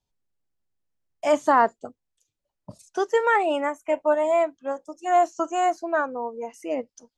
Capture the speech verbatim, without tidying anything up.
Exacto. Tú te imaginas que, por ejemplo, tú tienes, tú tienes una novia, ¿cierto?